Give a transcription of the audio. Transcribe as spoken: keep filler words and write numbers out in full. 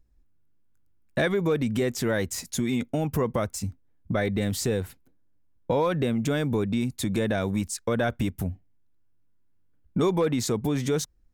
Everybody get right to im own property by themselves or dem join body together with other people. Nobody suppose just